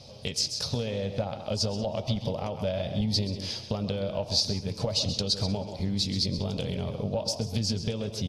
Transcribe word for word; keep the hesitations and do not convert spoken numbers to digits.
It's clear that there's a lot of people out there using Blender. Obviously, the question does come up: who's using Blender? You know, what's the visibility